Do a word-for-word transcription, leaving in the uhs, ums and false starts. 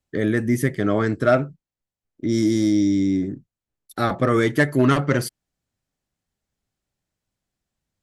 Él les dice que no va a entrar y aprovecha que una persona